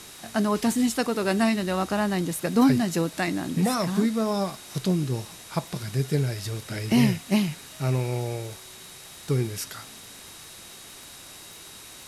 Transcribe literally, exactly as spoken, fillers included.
あのお尋ねしたことがないのでわからないんですが、どんな状態なんですか？はい、まあ、冬場はほとんど葉っぱが出てない状態で、ええええ、あのどういうんですか、